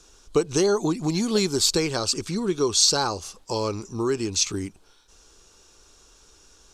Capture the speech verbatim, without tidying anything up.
But there, when you leave the State House, if you were to go south on Meridian Street,